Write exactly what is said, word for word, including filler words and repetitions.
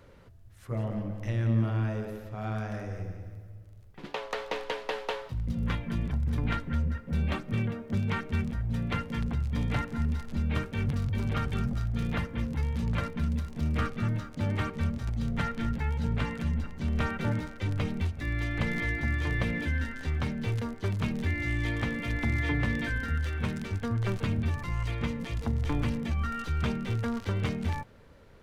From M I five.